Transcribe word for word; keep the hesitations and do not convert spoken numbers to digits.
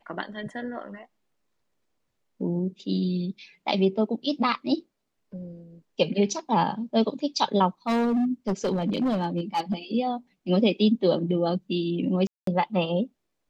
có bạn thân chất lượng đấy. Ừ, thì tại vì tôi cũng ít bạn ấy, Ừ. kiểu như chắc là tôi cũng thích chọn lọc hơn. Thực sự là những người mà mình cảm thấy ờ, mình có thể tin tưởng được thì mình mới thành bạn bè.